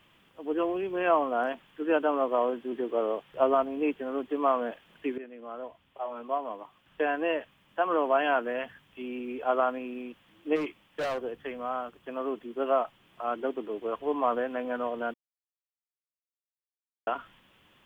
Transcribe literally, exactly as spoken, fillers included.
ဗိုလ်ချုပ်မှူးကြီးမင်းအောင်လှိုင်ဒုတိယတပ်မတော်ကာကွယ်ရေးဦးစီးချုပ်ကတော့အာဇာနည်နေ့ကျွန်တော်တို့ကျင်းပမယ့်အစီအစဉ်တွေမှာတော့ပါဝင်သွားမှာပါ။ကျန်တဲ့တပ်မတော်ပိုင်းကလည်းဒီအာဇာနည်နေ့ကြောက်တဲ့အချိန်မှာကျွန်တော်တို့ဒီဘက်ကအာလုပ်တယ်လို့ပဲဟိုမှာလည်းနိုင်ငံတော်အလံ